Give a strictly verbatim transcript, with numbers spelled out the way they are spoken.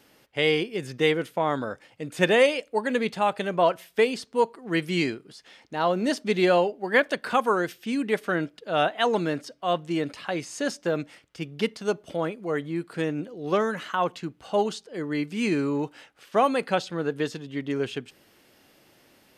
Hey, it's David Farmer, and today we're going to be talking about Facebook reviews. Now in this video, we're going to have to cover a few different uh, elements of the Entice system to get to the point where you can learn how to post a review from a customer that visited your dealership.